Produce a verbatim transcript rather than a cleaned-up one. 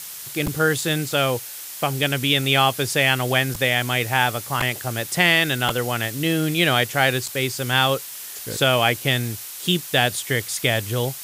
in person. So if I'm going to be in the office, say on a Wednesday, I might have a client come at ten, another one at noon. You know, I try to space them out so I can keep that strict schedule.